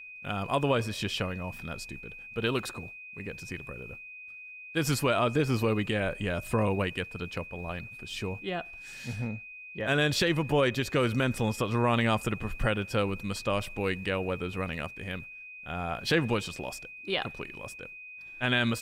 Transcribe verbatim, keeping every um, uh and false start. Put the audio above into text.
Um, otherwise, it's just showing off, and that's stupid. But it looks cool. We get to see the Predator. This is where uh, this is where we get yeah throwaway get to the chopper line for sure. Yep. Mm-hmm. Yeah. And then Shaver Boy just goes mental and starts running after the Predator with Mustache Boy Gale Weathers running after him. Uh, Shaver Boy's just lost it. Yeah. Completely lost it. And then